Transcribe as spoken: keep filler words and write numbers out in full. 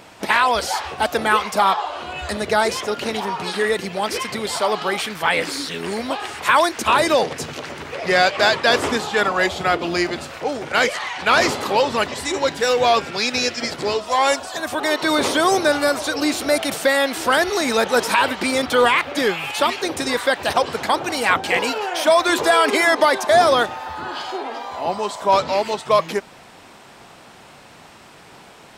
palace at the mountaintop, and the guy still can't even be here yet. He wants to do a celebration via Zoom. How entitled. Yeah, that, that's this generation, I believe. It's, oh, nice, nice clothesline. You see the way Taylor Wilde's leaning into these clotheslines? And if we're going to do a Zoom, then let's at least make it fan-friendly. Let, let's have it be interactive. Something to the effect to help the company out, Kenny. Shoulders down here by Taylor. Almost caught, almost got Kim.